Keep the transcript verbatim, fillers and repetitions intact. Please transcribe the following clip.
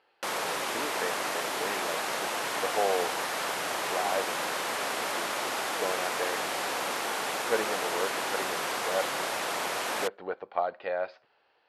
The whole drive and going out there and putting in the work and putting in the steps with with the podcast.